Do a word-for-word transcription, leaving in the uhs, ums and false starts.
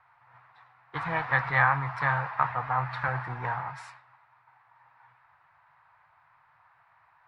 It had a diameter of about thirty yards.